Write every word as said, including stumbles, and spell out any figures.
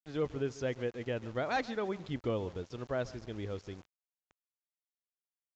to do it for this segment. Again, Nebraska, actually, no, we can keep going a little bit. So Nebraska is going to be hosting